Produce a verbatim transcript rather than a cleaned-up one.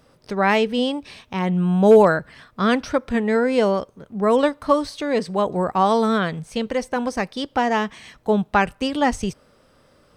thriving, and more. Entrepreneurial roller coaster is what we're all on. Siempre estamos aquí para compartir las historias